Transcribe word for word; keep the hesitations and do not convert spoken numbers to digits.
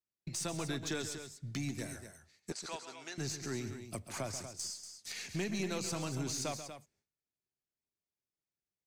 someone to just be there. It's called the ministry of presence. Maybe you know someone who's suffering